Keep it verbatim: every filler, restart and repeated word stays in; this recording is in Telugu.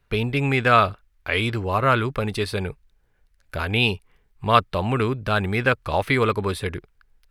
పెయింటింగ్ మీద ఐదు వారాలు పని చేశాను, కానీ మా తమ్ముడు దాని మీద కాఫీ ఒలకబోసాడు.